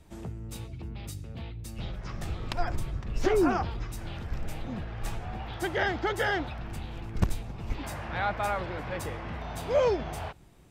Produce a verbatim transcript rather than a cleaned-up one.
Good game, good game! I thought I was gonna pick it. Woo!